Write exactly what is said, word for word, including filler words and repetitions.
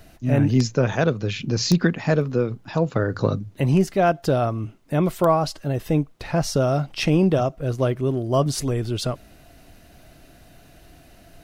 Yeah, and he's the head of the sh- the secret head of the Hellfire Club. And he's got um, Emma Frost and I think Tessa chained up as like little love slaves or something.